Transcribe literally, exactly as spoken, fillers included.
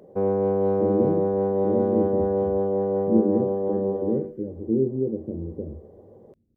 L'Església de Sant Miquel.